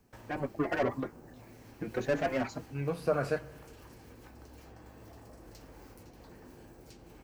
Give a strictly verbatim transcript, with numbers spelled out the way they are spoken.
تعمل كل حاجه لوحدك. انت شايف اني احسن؟ بص انا شايف